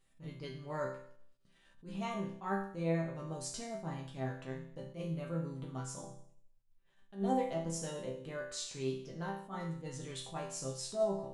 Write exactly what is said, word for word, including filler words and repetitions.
but it didn't work. We had an arc there of a most terrifying character, but they never moved a muscle. Another episode at Garrick Street did not find the visitors quite so stoical.